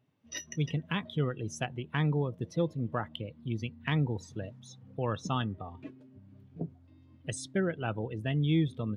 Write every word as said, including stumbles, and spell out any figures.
We can accurately set the angle of the tilting bracket using angle slips or a sine bar. A spirit level is then used on the